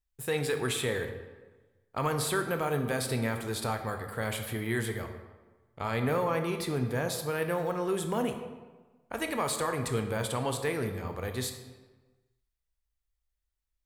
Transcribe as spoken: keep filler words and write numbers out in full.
things that were shared. I'm uncertain about investing after the stock market crash a few years ago. I know I need to invest, but I don't want to lose money. I think about starting to invest almost daily now, but I just